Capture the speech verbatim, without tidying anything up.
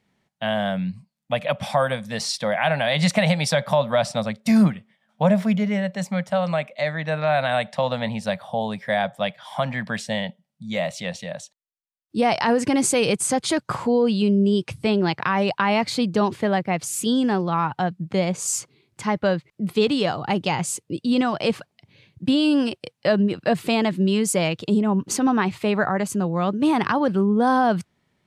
um, like a part of this story. I don't know. It just kind of hit me. So I called Russ and I was like, dude, what if we did it at this motel and like every da da da? And I like told him and he's like, holy crap, like one hundred percent. Yes, yes, yes. Yeah, I was going to say it's such a cool, unique thing. Like I, I actually don't feel like I've seen a lot of this type of video, I guess. You know, if being a, a fan of music, you know, some of my favorite artists in the world, man, I would love